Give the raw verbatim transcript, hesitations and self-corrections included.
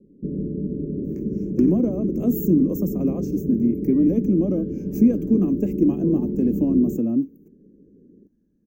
المرأة بتقسم القصص على عشر صناديق، كرمال هيك المرأة فيها تكون عم تحكي مع أمها على التليفون مثلا